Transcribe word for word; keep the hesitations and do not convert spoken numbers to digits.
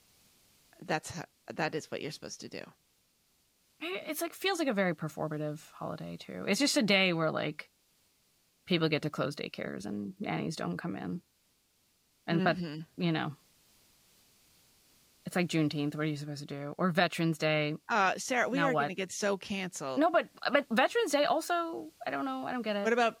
that's how, that is what you're supposed to do. It's like feels like a very performative holiday too. It's just a day where like people get to close daycares and nannies don't come in. And mm-hmm. but you know, it's like Juneteenth. What are you supposed to do? Or Veterans Day? Uh, Sarah, we now are going to get so canceled. No, but but Veterans Day also. I don't know. I don't get it. What about